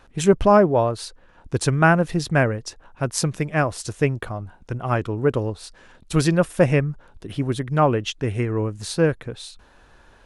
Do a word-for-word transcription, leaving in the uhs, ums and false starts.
His reply was that a man of his merit had something else to think on than idle riddles. 'Twas enough for him that he was acknowledged the hero of the circus.